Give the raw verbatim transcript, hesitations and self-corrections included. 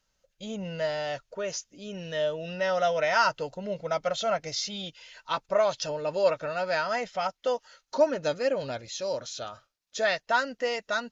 in, eh, quest- in eh, un neolaureato o comunque una persona che si approccia a un lavoro che non aveva mai fatto come davvero una risorsa. Cioè, tante, tante